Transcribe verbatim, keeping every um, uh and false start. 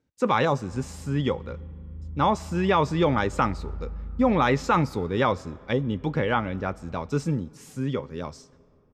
这把钥匙是私有的，然后私钥是用来上锁的，用来上锁的钥匙，哎，你不可以让人家知道，这是你私有的钥匙。